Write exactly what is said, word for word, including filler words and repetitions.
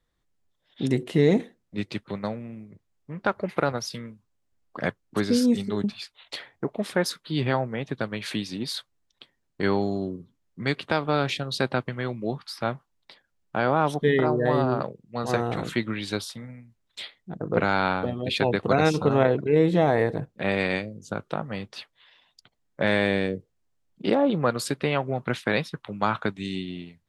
De quê? De tipo, não, não tá comprando assim, é, coisas Sim, sim. inúteis. Eu confesso que realmente também fiz isso. Eu meio que tava achando o setup meio morto, sabe? Aí eu, ah, vou comprar Sei, uma, aí umas action uma, figures assim aí vai, pra vai deixar de comprando, quando decoração. vai ver, já era. É, exatamente. É, e aí, mano, você tem alguma preferência por marca de